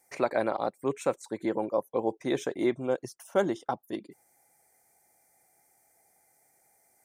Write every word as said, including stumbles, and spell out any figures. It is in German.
Der Vorschlag einer Art Wirtschaftsregierung auf europäischer Ebene ist völlig abwegig.